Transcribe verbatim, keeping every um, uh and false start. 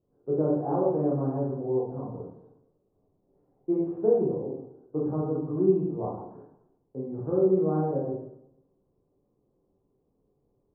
because Alabama has a moral compass. It failed because of greed lock. And you heard me right at the